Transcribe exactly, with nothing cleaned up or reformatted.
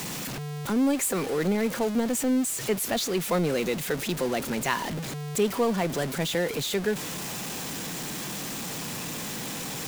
Unlike some ordinary cold medicines, it's specially formulated for people like my dad. Dayquil High Blood Pressure is sugar